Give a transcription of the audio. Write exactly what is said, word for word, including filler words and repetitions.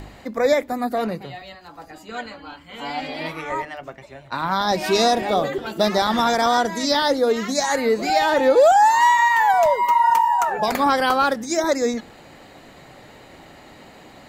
¿Y proyectos no está bonito? Ya vienen las vacaciones, va. Ah, viene que ya vienen las vacaciones. Ah, es cierto. Donde vamos a grabar diario y diario y diario. ¡Uh! Vamos a grabar diario y...